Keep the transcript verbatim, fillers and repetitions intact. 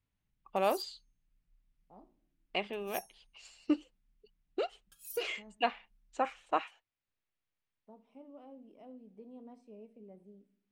خلاص. اه. اخر رأي. ها. صح صح صح. طب حلو قوي قوي، الدنيا ماشيه اهي في اللذيذ.